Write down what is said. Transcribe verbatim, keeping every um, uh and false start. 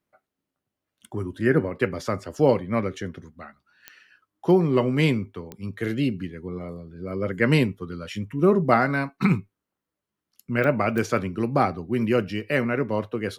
come tutti gli aeroporti, abbastanza fuori, no, dal centro urbano. Con l'aumento incredibile, con la, l'allargamento della cintura urbana, Mehrabad è stato inglobato, quindi oggi è un aeroporto che